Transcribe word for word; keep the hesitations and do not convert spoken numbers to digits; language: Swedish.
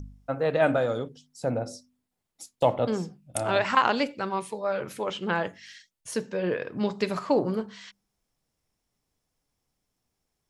Det är det enda jag har gjort sedan dess. Startat. Mm. Ja, det är härligt när man får, får sån här supermotivation.